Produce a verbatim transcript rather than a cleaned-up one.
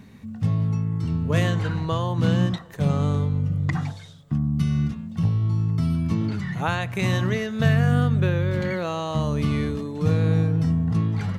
When the moment comes, I can remember all you